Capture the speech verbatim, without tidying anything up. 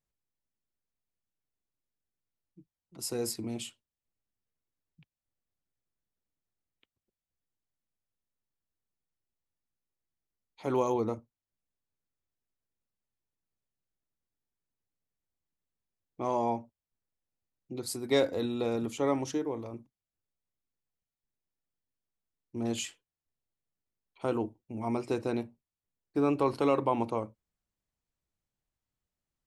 اساسي ماشي. حلو قوي ده. اه اه. اللي في سجاء اللي في شارع مشير ولا أنا؟ ماشي. حلو، وعملت ايه تاني؟ كده انت قلت لي اربع مطاعم.